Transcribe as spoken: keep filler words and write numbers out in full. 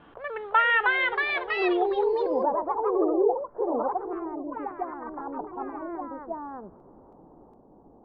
ก็มันเป็นบ้าบ้าบ้าไม่รู้ไม่รู้แบบว่าไม่รู้หนูก็ทำงานดีทุกอย่างตามแบบทำให้กันทุกอย่าง